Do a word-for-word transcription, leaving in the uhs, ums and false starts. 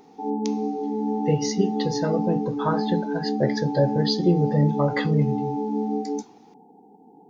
They seek to celebrate the positive aspects of diversity within our community.